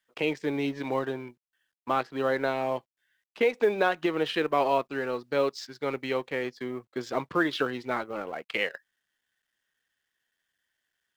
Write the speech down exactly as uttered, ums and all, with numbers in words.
Kingston needs more than Moxley right now. Kingston not giving a shit about all three of those belts is going to be okay, too, because I'm pretty sure he's not going to, like, care.